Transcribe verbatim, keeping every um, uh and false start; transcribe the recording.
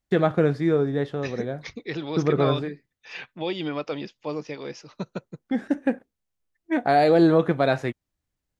El más conocido, diría yo, por acá. El bosque, Súper no. conocido. Voy y me mato a mi esposo si hago eso. Ah, igual el bosque para seguir.